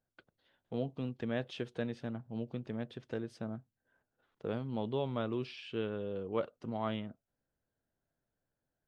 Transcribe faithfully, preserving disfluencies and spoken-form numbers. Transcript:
وممكن تماتش في تاني سنة، وممكن تماتش في تالت سنة. تمام، الموضوع مالوش آه، وقت معين.